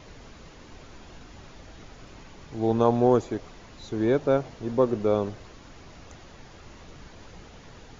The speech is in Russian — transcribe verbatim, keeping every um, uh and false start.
луномосик света и богдан